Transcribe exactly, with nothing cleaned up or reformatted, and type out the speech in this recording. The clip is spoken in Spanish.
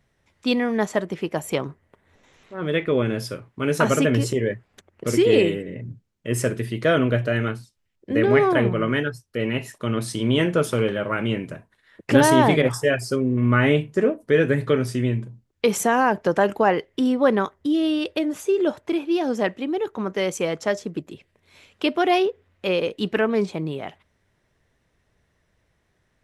tienen una certificación. Ah, mirá qué bueno eso. Bueno, esa parte Así me que sirve, sí, porque el certificado nunca está de más. Demuestra que por lo no, menos tenés conocimiento sobre la herramienta. No significa que claro. seas un maestro, pero tenés conocimiento. Exacto, tal cual. Y bueno, y en sí los tres días, o sea, el primero es como te decía, de ChatGPT, que por ahí, eh, y Prompt Engineer.